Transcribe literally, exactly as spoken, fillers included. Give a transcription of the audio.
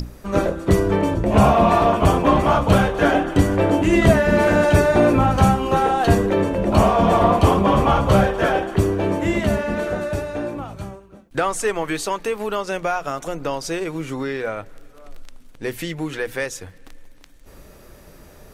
Dansez mon vieux, sentez-vous dans un bar en train de danser et vous jouez. Euh, les filles bougent les fesses.